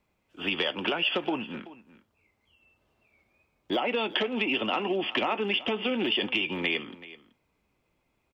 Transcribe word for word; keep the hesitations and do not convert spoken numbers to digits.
Sie werden gleich verbunden. Leider können wir Ihren Anruf gerade nicht persönlich entgegennehmen.